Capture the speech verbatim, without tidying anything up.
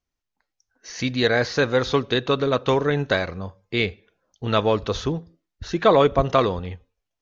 Si diresse verso il tetto della torre interno e, una volta su, si calò i pantaloni.